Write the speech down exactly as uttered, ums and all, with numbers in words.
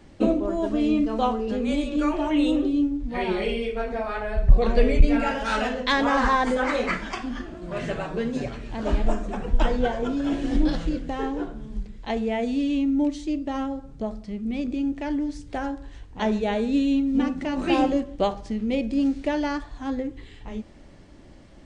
Portamiding kamuling. Ay, magawa Portamiding kalasalan. Anahan. Masabab niya. Ayayi musibaw. Ayayi musibaw. Portamiding kalustaw. Ayayi makabalu. Portamiding kalahalu.